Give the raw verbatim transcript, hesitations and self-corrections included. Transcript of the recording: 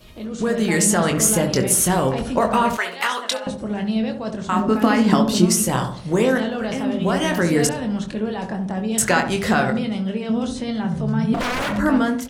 Whether you're selling scented soap or offering outdoor, Shopify helps you sell where and whatever you're. It's got you covered. Per month.